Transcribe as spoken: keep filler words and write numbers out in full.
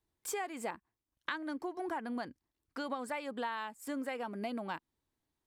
थियारि जा, आं नोंखौ बुंखादोंमोन, गोबाव जायोब्ला जों जायगा मोन्नाय नङा।